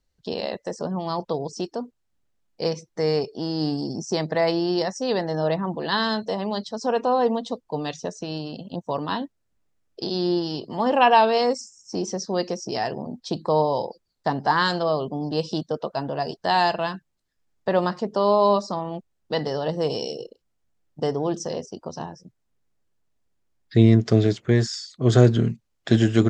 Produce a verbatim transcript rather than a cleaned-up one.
que este, eso es un autobusito. Este, y siempre hay así vendedores ambulantes, hay mucho, sobre todo hay mucho comercio así informal. Y muy rara vez sí se sube que sí algún chico cantando, algún viejito tocando la guitarra, pero más que todo son vendedores de, de dulces y cosas así. Sí, entonces pues, o sea, yo, yo, yo yo